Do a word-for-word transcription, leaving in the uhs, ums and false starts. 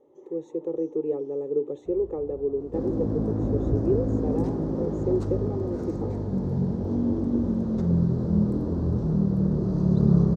L'actuació territorial de l'Agrupació Local de Voluntaris de Protecció Civil serà el seu terme municipal.